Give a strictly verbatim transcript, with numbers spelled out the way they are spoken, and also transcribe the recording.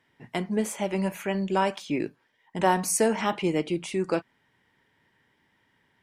and miss having a friend like you, and I am so happy that you two got